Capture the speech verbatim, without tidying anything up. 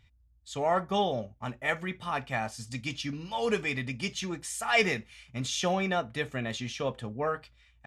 So our goal on every podcast is to get you motivated, to get you excited and showing up different as you show up to work,